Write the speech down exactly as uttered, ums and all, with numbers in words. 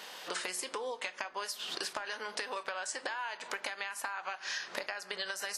do Facebook, acabou espalhando um terror pela cidade, porque ameaçava pegar as meninas na